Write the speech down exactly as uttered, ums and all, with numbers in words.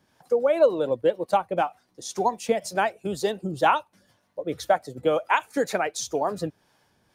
to wait a little bit. We'll talk about the storm chance tonight, who's in, who's out, what we expect as we go after tonight's storms. And